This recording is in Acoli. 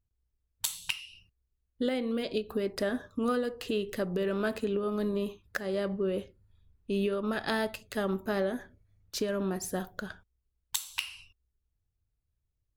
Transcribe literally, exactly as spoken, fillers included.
Len me ikweta ngolo ki i kabedo ma kilwongo ni Kayabwe i yo ma a ki Kampala cito Masaka.